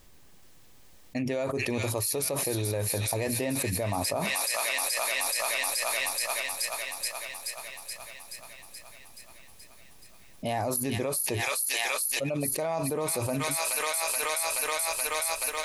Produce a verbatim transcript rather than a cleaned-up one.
انت بقى كنت متخصصة في ال- في الحاجات دي في الجامعة صح؟ يعني قصدي دراستك. كنا بنتكلم عن الدراسة فانت